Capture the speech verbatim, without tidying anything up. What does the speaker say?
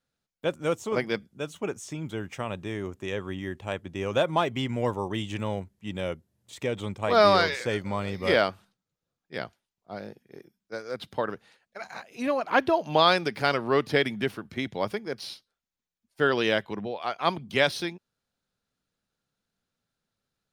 That, that's what like the, that's what it seems they're trying to do with the every year type of deal. That might be more of a regional, you know, scheduling type well, deal, I, save money. But yeah, yeah, I that, that's part of it. And I, you know what? I don't mind the kind of rotating different people. I think that's fairly equitable. I, I'm guessing